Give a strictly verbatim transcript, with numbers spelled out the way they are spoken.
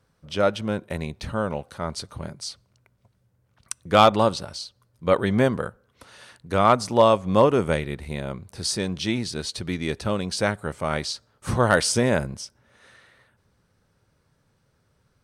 judgment and eternal consequence. God loves us, but remember, God's love motivated him to send Jesus to be the atoning sacrifice for our sins.